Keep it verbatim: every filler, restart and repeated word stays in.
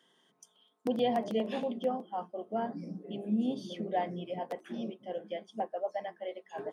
Mu gihe hakirebwa uburyo hakorwa imyishyuranire hagati y'ibitaro bya Kibagabaga n'Akarere ka Gasabo